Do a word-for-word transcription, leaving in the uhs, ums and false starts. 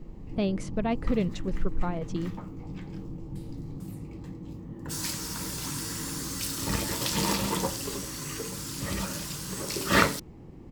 Thanks, but I couldn't with propriety.